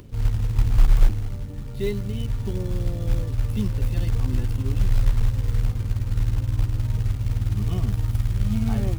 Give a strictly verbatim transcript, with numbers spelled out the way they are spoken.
Quel est ton film préféré parmi la trilogie? mmh. Mmh. Allez.